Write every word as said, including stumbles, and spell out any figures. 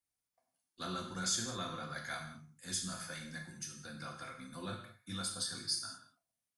L'elaboració de l'arbre de camp és una feina conjunta entre el terminòleg i l'especialista.